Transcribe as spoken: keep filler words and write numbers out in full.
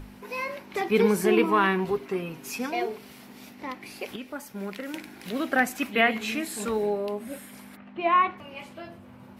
Теперь мы заливаем вот этим. И посмотрим. Будут расти пять часов. пять.